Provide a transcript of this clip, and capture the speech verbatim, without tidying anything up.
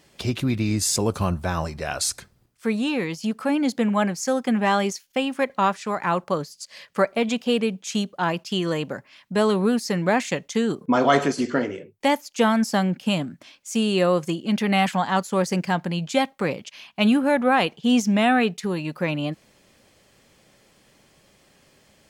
K Q E D's Silicon Valley desk. For years, Ukraine has been one of Silicon Valley's favorite offshore outposts for educated, cheap I T labor. Belarus and Russia, too. My wife is Ukrainian. That's John Sung Kim, C E O of the international outsourcing company JetBridge. And you heard right, he's married to a Ukrainian.